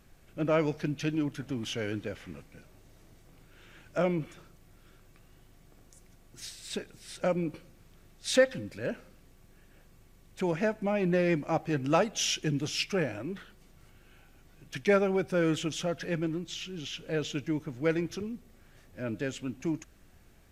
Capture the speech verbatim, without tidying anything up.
and I will continue to do so indefinitely. Um, se um, secondly, to have my name up in lights in the Strand, together with those of such eminences as the Duke of Wellington and Desmond Tutu,